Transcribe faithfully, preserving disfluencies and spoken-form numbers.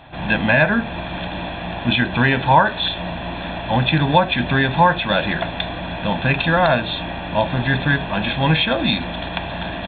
Did it matter? Was your three of hearts? I want you to watch your three of hearts right here. Don't take your eyes off of your three. I just want to show you.